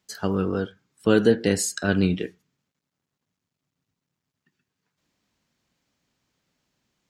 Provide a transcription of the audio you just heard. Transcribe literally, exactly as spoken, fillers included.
However, further tests are needed.